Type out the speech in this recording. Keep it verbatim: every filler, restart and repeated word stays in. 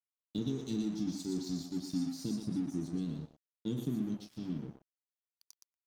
Other energy sources receive subsidies as well, often much higher.